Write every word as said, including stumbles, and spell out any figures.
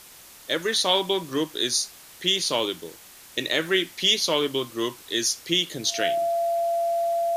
Every soluble group is p-soluble, and every p-soluble group is p-constrained.